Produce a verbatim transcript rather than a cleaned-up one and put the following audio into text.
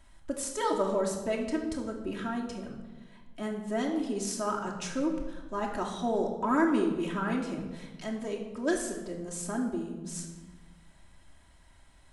But still the horse begged him to look behind him. And then he saw a troop like a whole army behind him, and they glistened in the sunbeams.